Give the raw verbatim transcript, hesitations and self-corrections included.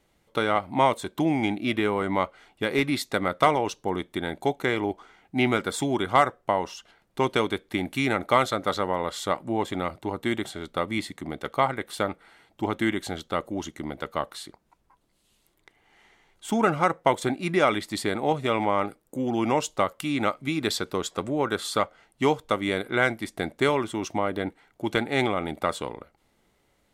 Mao Tse-tungin ideoima ja edistämä talouspoliittinen kokeilu nimeltä Suuri harppaus toteutettiin Kiinan kansantasavallassa vuosina tuhatyhdeksänsataaviisikymmentäkahdeksan - tuhatyhdeksänsataakuusikymmentäkaksi. Suuren harppauksen idealistiseen ohjelmaan kuului nostaa Kiina viidessätoista vuodessa johtavien läntisten teollisuusmaiden, kuten Englannin tasolle.